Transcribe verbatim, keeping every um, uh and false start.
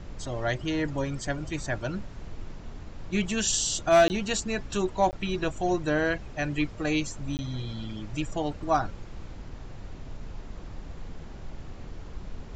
So right here, Boeing seven three seven. You just uh, you just need to copy the folder and replace the default one.